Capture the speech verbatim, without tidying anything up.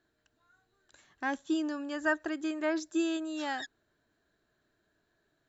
афина у меня завтра день рождения